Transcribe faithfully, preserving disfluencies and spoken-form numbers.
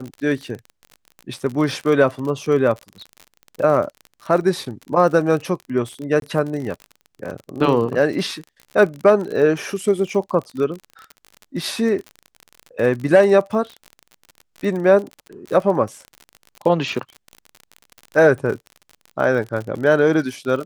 diyor ki işte bu iş böyle yapılmaz, şöyle yapılır. Ya kardeşim, madem yani çok biliyorsun, gel kendin yap. Yani anladın mı? Doğru. Yani iş, ya ben e, şu söze çok katılıyorum. İşi e, bilen yapar, bilmeyen e, yapamaz. Konuşur. Evet evet. Aynen kankam. Yani öyle düşünüyorum.